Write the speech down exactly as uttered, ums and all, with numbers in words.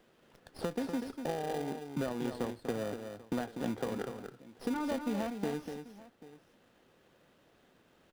So this is all values of the left encoder. So now that we have this,